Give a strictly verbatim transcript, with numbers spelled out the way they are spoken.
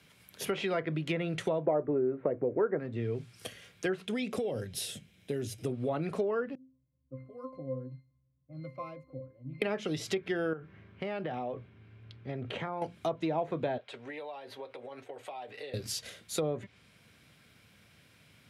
especially like a beginning twelve bar blues, like what we're going to do, there's three chords. There's the one chord, the four chord, and the five chord. And you can actually stick your hand out and count up the alphabet to realize what the one, four, five is. So if